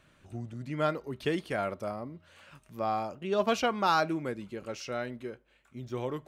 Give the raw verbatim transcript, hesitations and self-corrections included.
حدودی من اوکی کردم و قیافش هم معلومه دیگه. قشنگ اینجاها رو